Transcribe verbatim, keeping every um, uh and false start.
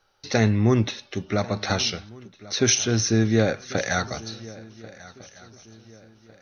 Halt deinen Mund, du Plappertasche, zischte Silvia verärgert.